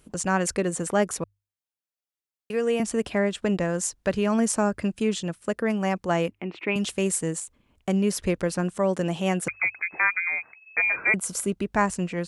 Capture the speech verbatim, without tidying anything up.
was not as good as his legs were. He eagerly into the carriage windows, but he only saw a confusion of flickering lamplight and strange faces, and newspapers unfurled in the hands of of sleepy passengers.